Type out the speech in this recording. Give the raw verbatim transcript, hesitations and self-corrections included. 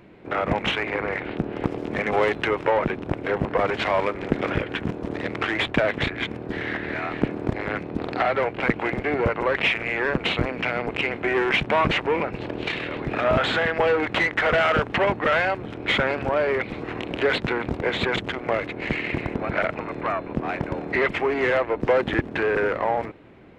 I don't see any any way to avoid it. Everybody's hauling. They're going to have to increase taxes. Yeah. And I don't think we can do that election year. At the same time, we can't be irresponsible. And uh, same way we can't cut out our programs. Same way, just to, it's just too much. Well, that's uh, a problem. I know. If we have a budget uh, on